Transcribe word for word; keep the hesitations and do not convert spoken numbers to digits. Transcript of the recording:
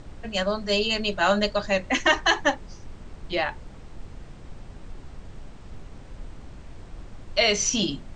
ni a dónde ir, ni para dónde coger. Ya. Eh, sí.